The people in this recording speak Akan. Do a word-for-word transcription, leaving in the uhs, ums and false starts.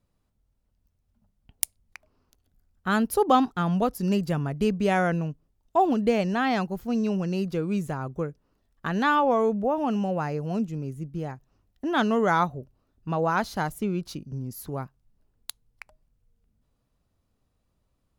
Antobam ambɔto n'agya ma da biara no, ohu dɛ n'ayɔnkofo nye hɔn agya ridzi agor, anaa wɔreboa hɔn ma wɔayɛ hɔn dwumadzi bi a, na no werɛ aho ma wahyɛ ase rekyi nyisoa.